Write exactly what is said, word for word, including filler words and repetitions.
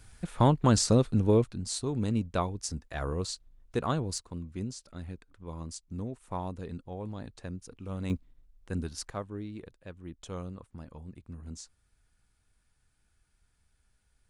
I found myself involved in so many doubts and errors that I was convinced I had advanced no farther in all my attempts at learning than the discovery at every turn of my own ignorance.